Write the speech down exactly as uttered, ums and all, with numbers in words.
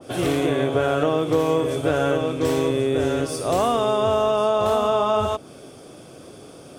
برا گفتن نیست.